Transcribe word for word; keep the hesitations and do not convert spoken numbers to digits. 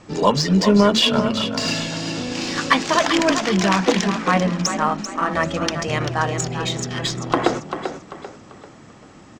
loves him too much? I don't know. I thought you were the doctor who prided himself on not giving a damn about his patient's personal life.